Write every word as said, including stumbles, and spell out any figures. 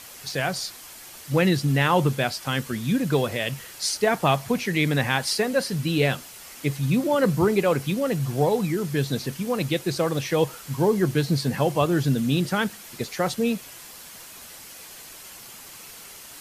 Assess. When is now the best time for you to go ahead, step up, put your name in the hat, send us a D M. If you want to bring it out, if you want to grow your business, if you want to get this out on the show, grow your business and help others in the meantime, because trust me,